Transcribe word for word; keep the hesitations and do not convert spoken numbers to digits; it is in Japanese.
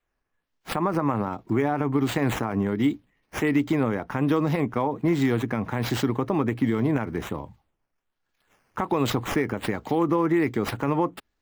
様々なウェアラブルセンサーにより、生理機能や感情の変化をにじゅうよじかん監視することもできるようになるでしょう。過去の食生活や行動履歴を遡って